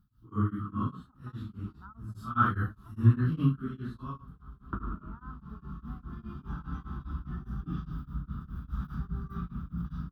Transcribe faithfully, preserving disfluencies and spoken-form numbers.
or your most educate, inspire, and entertain creators globally.